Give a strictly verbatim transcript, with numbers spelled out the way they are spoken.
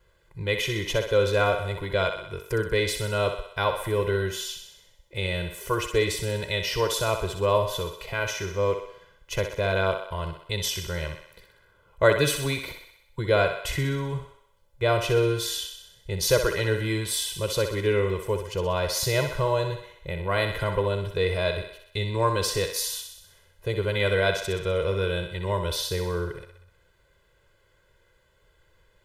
make sure you check those out. I think we got the third baseman up, outfielders, and first baseman and shortstop as well. So cast your vote. Check that out on Instagram. All right, this week we got two Gauchos in separate interviews, much like we did over the fourth of July. Sam Cohen and Ryan Cumberland, they had enormous hits. Think of any other adjective other than enormous. They were